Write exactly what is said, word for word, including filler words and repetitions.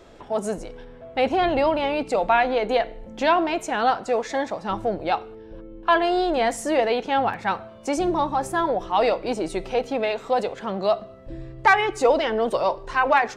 活自己，每天流连于酒吧夜店，只要没钱了就伸手向父母要。二零一一年四月的一天晚上，吉星鹏和三五好友一起去 K T V 喝酒唱歌。大约九点钟左右，他外出